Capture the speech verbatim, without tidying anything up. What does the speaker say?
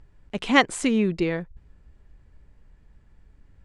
I can't see you, dear.